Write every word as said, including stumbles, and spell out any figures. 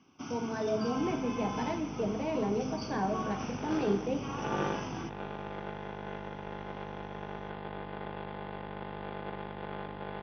Como a los dos meses, ya para diciembre del año pasado prácticamente,